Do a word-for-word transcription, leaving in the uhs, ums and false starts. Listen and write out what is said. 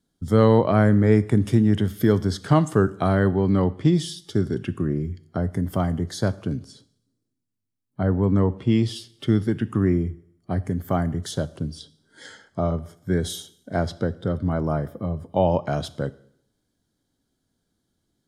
Though I may continue to feel discomfort, I will know peace to the degree I can find acceptance. I will know peace to the degree I can find acceptance of this aspect of my life, of all aspects.